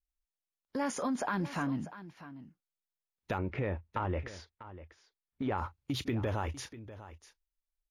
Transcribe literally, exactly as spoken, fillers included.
Lass uns anfangen. Danke, Alex. Ja, ich bin bereit.